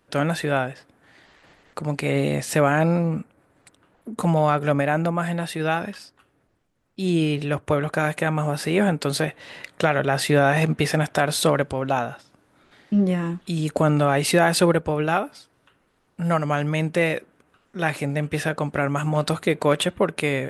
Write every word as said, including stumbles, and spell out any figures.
todo en las ciudades. Como que se van como aglomerando más en las ciudades y los pueblos cada vez quedan más vacíos, entonces, claro, las ciudades empiezan a estar sobrepobladas. Ya. Y cuando hay ciudades sobrepobladas, normalmente la gente empieza a comprar más motos que coches porque